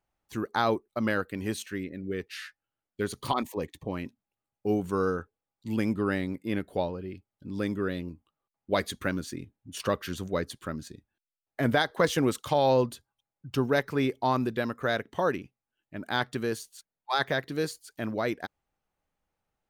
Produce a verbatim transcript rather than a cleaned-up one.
throughout American history in which there's a conflict point over lingering inequality and lingering white supremacy and structures of white supremacy. And that question was called directly on the Democratic Party, and activists, Black activists and white